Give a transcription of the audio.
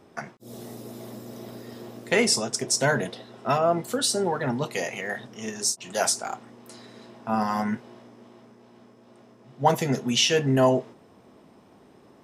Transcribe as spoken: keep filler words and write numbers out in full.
Okay, so let's get started. Um, first thing we're going to look at here is your desktop. Um, one thing that we should note